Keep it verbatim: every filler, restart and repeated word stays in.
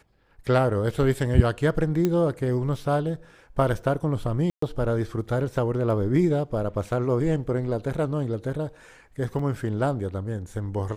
Claro, eso dicen ellos. Aquí he aprendido a que uno sale para estar con los amigos, para disfrutar el sabor de la bebida, para pasarlo bien, pero en Inglaterra no, Inglaterra que es como en Finlandia también, se emborracha